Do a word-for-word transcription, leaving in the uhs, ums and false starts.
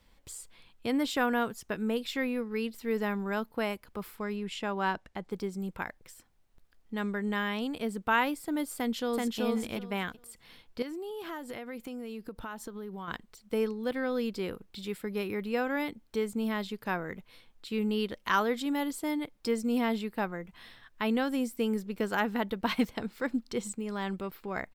in the show notes, but make sure you read through them real quick before you show up at the Disney parks. Number nine is buy some essentials, essentials in advance. Disney has everything that you could possibly want. They literally do. Did you forget your deodorant? Disney has you covered. Do you need allergy medicine? Disney has you covered. I know these things because I've had to buy them from Disneyland before.